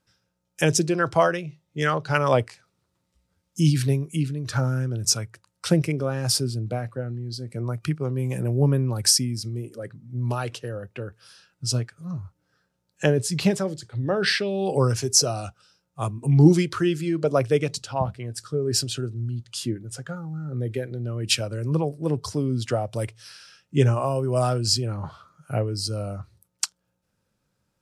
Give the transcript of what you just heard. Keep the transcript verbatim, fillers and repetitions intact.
And it's a dinner party, you know, kind of like evening, evening time. And it's like clinking glasses and background music. And like people are being, and a woman like sees me, like my character is like, oh, and it's, you can't tell if it's a commercial or if it's a, um, a movie preview, but like they get to talking. It's clearly some sort of meet cute. And it's like, oh, wow. And they're getting to know each other and little, little clues drop like, you know, oh, well, I was, you know, I was, uh,